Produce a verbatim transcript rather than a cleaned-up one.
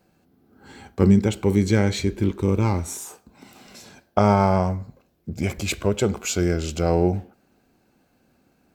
Pamiętasz, powiedziałaś je tylko raz, a jakiś pociąg przejeżdżał